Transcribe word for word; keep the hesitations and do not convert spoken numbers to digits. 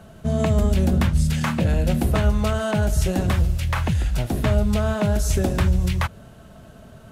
That I find myself, I find myself